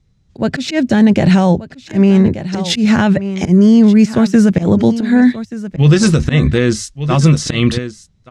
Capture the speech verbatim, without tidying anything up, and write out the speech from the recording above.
What could she have done to get help? I mean, did she have any resources available to her? Well, this is the thing. There's doesn't seem to